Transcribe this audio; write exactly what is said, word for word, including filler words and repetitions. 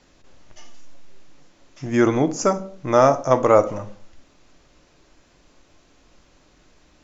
вернуться на обратно